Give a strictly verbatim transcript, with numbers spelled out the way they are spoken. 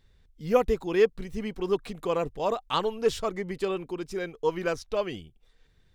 ইয়টে করে পৃথিবী প্রদক্ষিণ করার পর আনন্দের স্বর্গে বিচরণ করেছিলেন অভিলাষ টমি।